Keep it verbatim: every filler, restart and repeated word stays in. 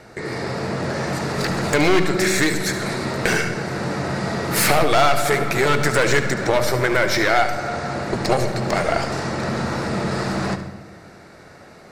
É muito difícil falar sem que antes a gente possa homenagear o povo do Pará.